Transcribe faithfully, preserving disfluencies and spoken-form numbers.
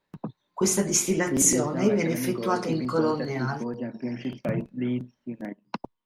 Questa distillazione viene effettuata in colonne alte.